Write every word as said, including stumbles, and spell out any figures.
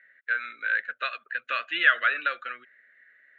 كان كان تق- كان تقطيع، وبعدين لو كانوا